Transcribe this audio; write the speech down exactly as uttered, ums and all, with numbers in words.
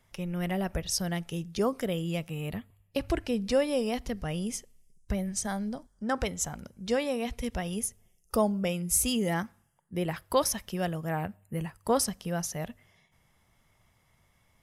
que no era la persona que yo creía que era, es porque yo llegué a este país pensando, no pensando, yo llegué a este país convencida de las cosas que iba a lograr, de las cosas que iba a hacer,